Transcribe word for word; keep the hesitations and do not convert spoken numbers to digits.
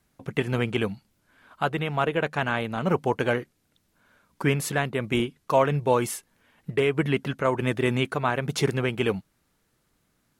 പെട്ടിരുന്നുവെങ്കിലും അതിനെ മറികടക്കാനായെന്നാണ് റിപ്പോർട്ടുകൾ. Queensland M P Colin boys David little പ്രൌഡിനെതിരെ നീക്കം ആരംഭിച്ചിരുന്നുവെങ്കിലും